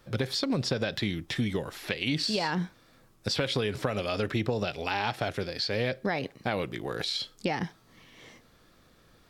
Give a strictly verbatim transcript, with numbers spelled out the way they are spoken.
But if someone said that to you to your face, yeah, especially in front of other people that laugh after they say it, right, that would be worse. Yeah.